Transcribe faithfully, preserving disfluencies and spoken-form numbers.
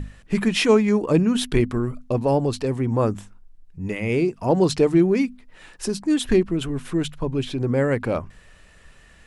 He could show you a newspaper of almost every month, nay, almost every week, since newspapers were first published in America.